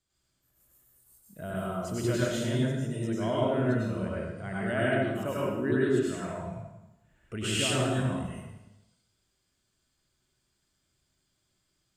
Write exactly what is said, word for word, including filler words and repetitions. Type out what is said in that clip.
Um, so we touched hands, and he's like, all there's no way. I grabbed him, I felt really strong, but he shot in on me.